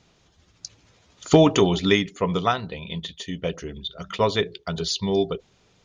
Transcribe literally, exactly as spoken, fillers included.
Four doors lead from the landing into two bedrooms, a closet and a small but